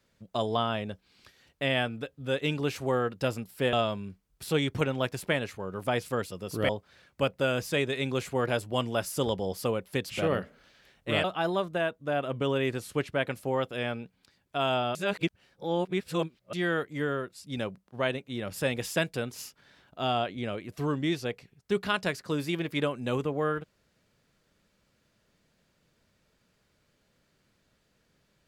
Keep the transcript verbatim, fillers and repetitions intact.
a line and the English word doesn't fit. Um, so you put in like the Spanish word or vice versa, the spell. Right. But the say the English word has one less syllable, so it fits better. Sure. And right. I love that that ability to switch back and forth and uh, you're you're you know writing you know saying a sentence uh, you know through music through context clues, even if you don't know the word.